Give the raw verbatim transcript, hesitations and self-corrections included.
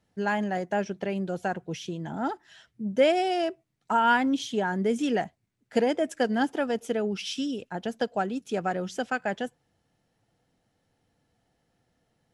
line la etajul trei în dosar cu șină de ani și ani de zile. Credeți că dumneavoastră veți reuși, această coaliție va reuși să facă această